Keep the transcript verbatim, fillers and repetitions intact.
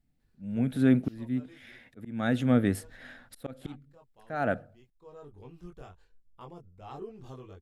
মুইtos eu inclusive সকালে eu vi mais de uma vez. Só que, টাটকা cara, পাহাড়ে bake করার গন্ধটা আমার দারুণ ভালো লাগে।